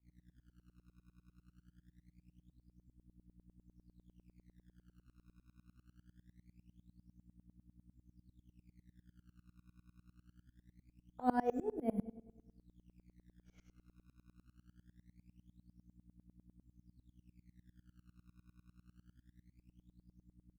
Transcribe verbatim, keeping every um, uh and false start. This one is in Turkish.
Aile ne?